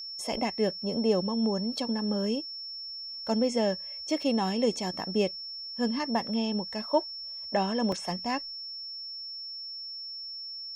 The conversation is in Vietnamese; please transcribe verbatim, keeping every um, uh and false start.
sẽ đạt được những điều mong muốn trong năm mới. Còn bây giờ, trước khi nói lời chào tạm biệt, Hương hát bạn nghe một ca khúc, đó là một sáng tác